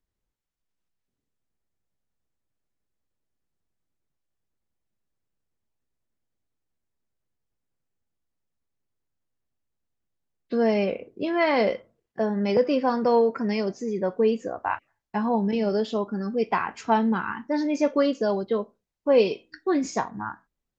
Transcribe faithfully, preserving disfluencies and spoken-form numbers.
对，因为嗯、呃每个地方都可能有自己的规则吧，然后我们有的时候可能会打穿嘛，但是那些规则我就会混淆嘛，